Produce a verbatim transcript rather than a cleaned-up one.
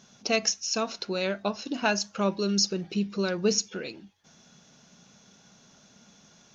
Text software often has problems when people are whispering.